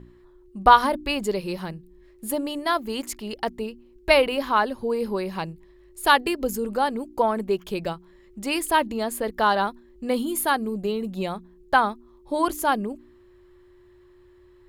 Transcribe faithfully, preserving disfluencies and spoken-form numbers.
ਬਾਹਰ ਭੇਜ ਰਹੇ ਹਨ, ਜ਼ਮੀਨਾਂ ਵੇਚ ਕੇ ਅਤੇ ਭੈੜੇ ਹਾਲ ਹੋਏ ਹੋਏ ਹਨ। ਸਾਡੇ ਬਜ਼ੁਰਗਾਂ ਨੂੰ ਕੌਣ ਦੇਖੇਗਾ? ਜੇ ਸਾਡੀਆਂ ਸਰਕਾਰਾਂ ਨਹੀਂ ਸਾਨੂੰ ਦੇਣਗੀਆਂ ਤਾਂ ਹੋਰ ਸਾਨੂੰ